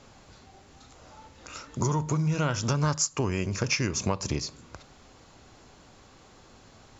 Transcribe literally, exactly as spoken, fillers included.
группа мираж донат сто я не хочу ее смотреть